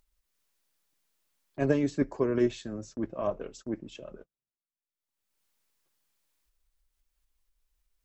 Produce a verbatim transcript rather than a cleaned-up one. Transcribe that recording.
And then you see correlations with others, with each other.